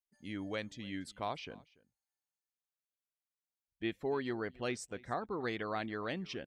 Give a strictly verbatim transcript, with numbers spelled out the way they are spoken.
You went to use caution. Before you replace the carburetor on your engine,